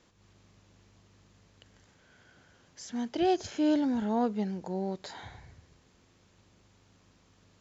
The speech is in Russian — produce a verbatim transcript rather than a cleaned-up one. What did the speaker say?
смотреть фильм робин гуд